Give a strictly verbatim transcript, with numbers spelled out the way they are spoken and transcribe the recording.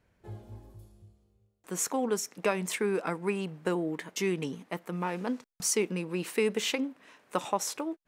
The school is going through a rebuild journey at the moment, certainly refurbishing the hostel.